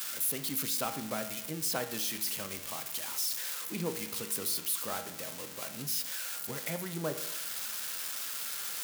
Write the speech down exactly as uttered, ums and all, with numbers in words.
Thank you for stopping by the Inside Deschutes County podcast. We hope you click those subscribe and download buttons wherever you might